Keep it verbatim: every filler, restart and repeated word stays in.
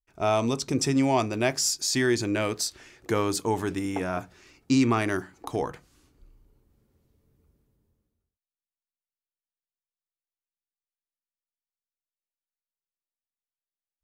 Um, let's continue on. The next series of notes goes over the uh, E minor chord.